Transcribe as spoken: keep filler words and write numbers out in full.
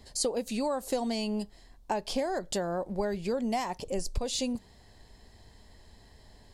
So if you're filming a character where your neck is pushing